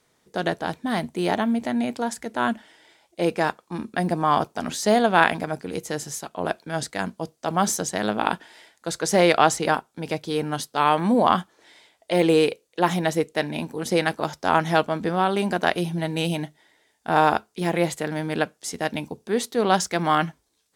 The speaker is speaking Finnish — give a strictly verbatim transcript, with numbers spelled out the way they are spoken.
todeta, että mä en tiedä, miten niitä lasketaan, eikä, enkä mä ole ottanut selvää, enkä mä kyllä itse asiassa ole myöskään ottamassa selvää, koska se ei ole asia, mikä kiinnostaa mua. Eli lähinnä sitten niin kuin siinä kohtaa on helpompi vaan linkata ihminen niihin ää, järjestelmiin, millä sitä niin kuin pystyy laskemaan.